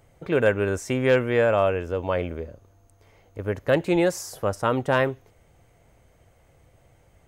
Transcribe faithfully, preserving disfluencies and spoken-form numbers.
conclude that it is a severe wear or it is a mild wear. If it continues for some time,